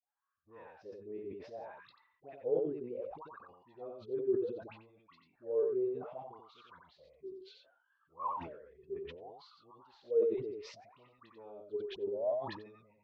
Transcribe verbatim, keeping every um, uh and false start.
This, it may be said, can only be applicable to those members of the community who are in humble circumstances. Wealthier individuals will display a saccade to those which belong to them